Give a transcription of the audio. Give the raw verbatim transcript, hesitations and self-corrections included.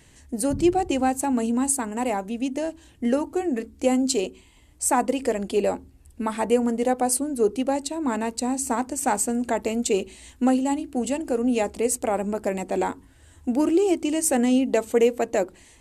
ज्योतिबा देवाचा महिमा सांगणाऱ्या विविध लोकनृत्यांचे सादरीकरण केलं. महादेव मंदिरापासून ज्योतिबाच्या मानाच्या सात सासन काट्यांचे महिलांनी पूजन करून यात्रेस प्रारंभ करण्यात आला. बुर्ली येथील सनई डफडे पथक